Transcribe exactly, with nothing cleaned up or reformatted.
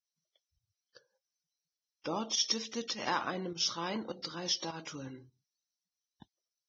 Dort stiftete er einen Schrein und drei Statuen.